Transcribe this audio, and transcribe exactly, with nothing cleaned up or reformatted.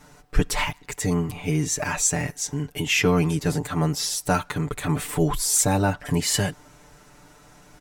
protecting his assets and ensuring he doesn't come unstuck and become a forced seller. And he certainly